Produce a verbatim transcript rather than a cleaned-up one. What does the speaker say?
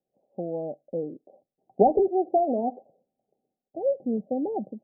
four eight. Welcome to the show, Nick. Thank you so much. It's